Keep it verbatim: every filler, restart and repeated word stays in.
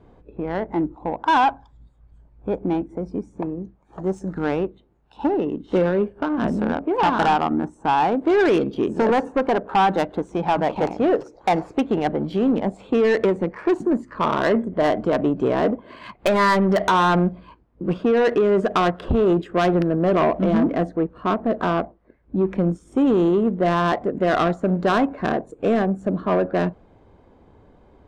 here and pull up, it makes, as you see, this great cage. Very fun. Sort of yeah. Pop it out on this side. Very ingenious. So let's look at a project to see how that okay. gets used. And speaking of ingenious, here is a Christmas card that Debbie did. And um, here is our cage right in the middle. Mm-hmm. And as we pop it up, you can see that there are some die cuts and some holographic